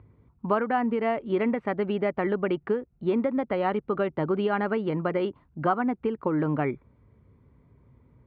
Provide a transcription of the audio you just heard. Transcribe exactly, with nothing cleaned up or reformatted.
வருடாந்திர இரண்டு சதவீத தள்ளுபடிக்கு எந்தெந்த தயாரிப்புகள் தகுதியானவை என்பதை கவனத்தில் கொள்ளுங்கள்.